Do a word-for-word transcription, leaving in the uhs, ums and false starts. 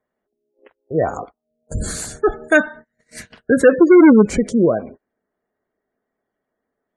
Yeah. This episode is a tricky one.